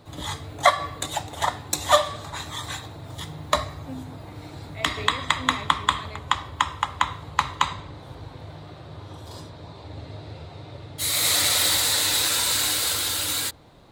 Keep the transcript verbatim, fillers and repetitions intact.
É bem assim, aqui, olha.